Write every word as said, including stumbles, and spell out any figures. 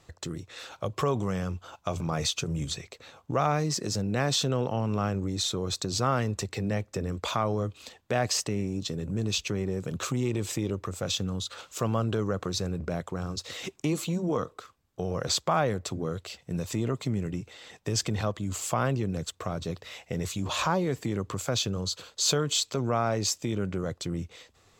A program of Maestro Music. Rise is a national online resource designed to connect and empower backstage and administrative and creative theater professionals from underrepresented backgrounds. If you work or aspire to work in the theater community, this can help you find your next project. And if you hire theater professionals, search the Rise Theater Directory